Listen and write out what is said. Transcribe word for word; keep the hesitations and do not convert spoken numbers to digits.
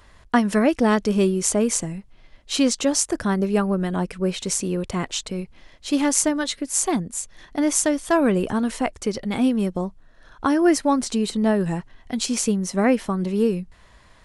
I'm very glad to hear you say so. She is just the kind of young woman I could wish to see you attached to. She has so much good sense, and is so thoroughly unaffected and amiable. I always wanted you to know her, and she seems very fond of you."